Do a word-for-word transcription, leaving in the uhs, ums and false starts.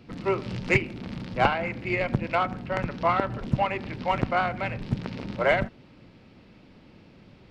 Approved. B, the I A P F did not return the fire for twenty to twenty-five minutes. Whatever.